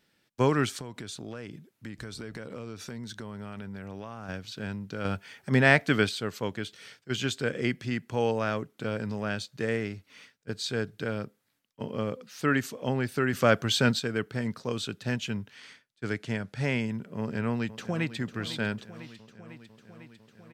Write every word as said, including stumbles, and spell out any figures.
voters focus late because they've got other things going on in their lives. And, uh, I mean, activists are focused. There was just an A P poll out uh, in the last day that said uh, uh, thirty only thirty-five percent say they're paying close attention to the campaign, and only twenty-two percent